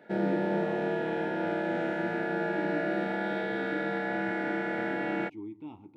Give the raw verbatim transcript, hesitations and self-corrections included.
જોઈતા હતા.